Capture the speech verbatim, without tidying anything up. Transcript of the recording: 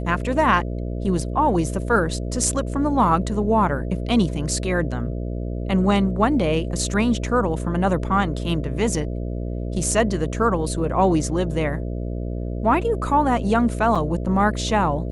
After that, he was always the first to slip from the log to the water if anything scared them. And when, one day, a strange turtle from another pond came to visit, he said to the turtles who had always lived there, "Why do you call that young fellow with the marked shell